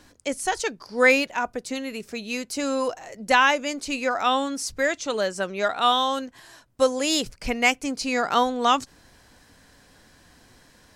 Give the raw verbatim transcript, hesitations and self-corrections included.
it's such a great opportunity for you to dive into your own spiritualism, your own belief, connecting to your own love.